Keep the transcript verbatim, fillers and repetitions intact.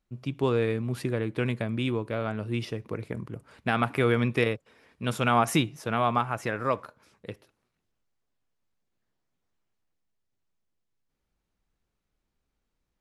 tipo de música electrónica en vivo que hagan los D Js, por ejemplo. Nada más que obviamente no sonaba así, sonaba más hacia el rock. Esto.